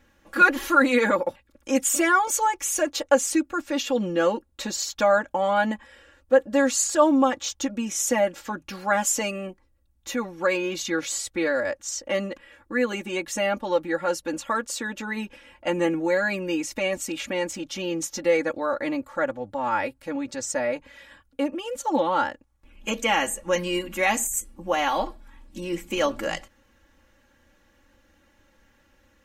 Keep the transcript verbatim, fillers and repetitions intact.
Good for you. It sounds like such a superficial note to start on, but there's so much to be said for dressing to raise your spirits. And really, the example of your husband's heart surgery and then wearing these fancy schmancy jeans today that were an incredible buy, can we just say, it means a lot. It does. When you dress well, you feel good.